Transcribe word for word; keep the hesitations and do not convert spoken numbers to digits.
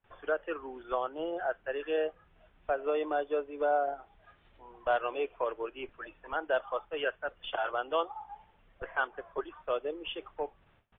صورت روزانه از طریق فضای مجازی و برنامه کاربردی پلیس من درخواستایی از سمت شهروندان به سمت پلیس صادر میشه که خب